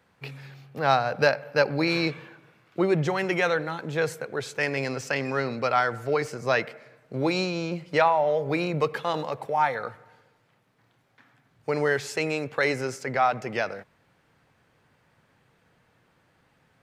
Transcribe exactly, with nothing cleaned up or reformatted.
Uh, that that we we would join together, not just that we're standing in the same room, but our voices, like we, y'all, we become a choir when we're singing praises to God together.